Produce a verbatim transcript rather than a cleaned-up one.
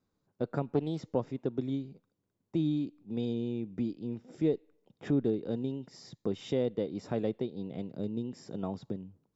A company's profitability may be inferred through the earnings per share that is highlighted in an earnings announcement